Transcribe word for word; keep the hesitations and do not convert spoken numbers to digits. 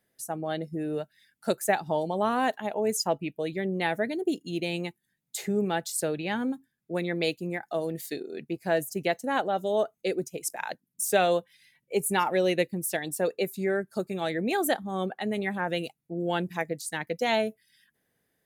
someone who cooks at home a lot, I always tell people you're never going to be eating too much sodium when you're making your own food, because to get to that level, it would taste bad. So it's not really the concern. So if you're cooking all your meals at home and then you're having one packaged snack a day,